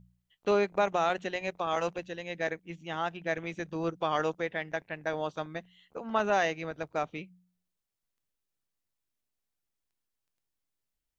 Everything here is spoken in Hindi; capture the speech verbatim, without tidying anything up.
तो एक बार बाहर चलेंगे, पहाड़ों पे चलेंगे, गर्म इस यहाँ की गर्मी से दूर पहाड़ों पे ठंडक ठंडक मौसम में, तो मजा आएगी मतलब काफी।